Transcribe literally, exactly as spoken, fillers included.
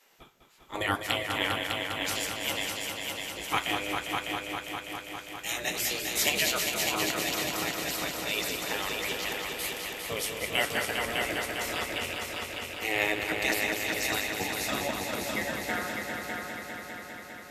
on the arcade. And then changes of and I'm guessing it's like